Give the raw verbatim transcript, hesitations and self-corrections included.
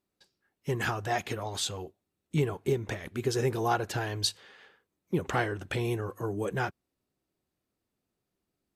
and how that could also, you know, impact, because I think a lot of times, you know, prior to the pain or, or whatnot,